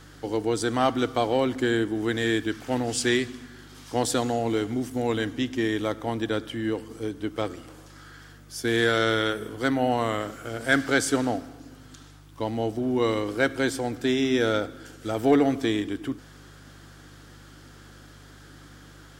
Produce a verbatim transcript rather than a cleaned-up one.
pour vos aimables paroles que vous venez de prononcer concernant le mouvement olympique et la candidature de Paris. C'est euh, vraiment euh, impressionnant comment vous euh, représentez euh, la volonté de tout.